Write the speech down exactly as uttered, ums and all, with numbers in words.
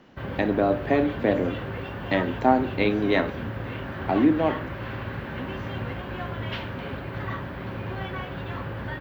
Annabel Pennefather, and Tan Eng Liang. Are you not